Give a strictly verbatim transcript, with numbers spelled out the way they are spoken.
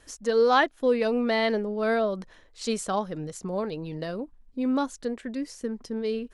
Most delightful young man in the world. She saw him this morning, you know. You must introduce him to me.